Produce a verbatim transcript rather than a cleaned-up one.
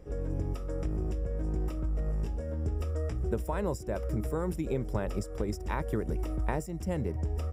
The final step confirms the implant is placed accurately, as intended,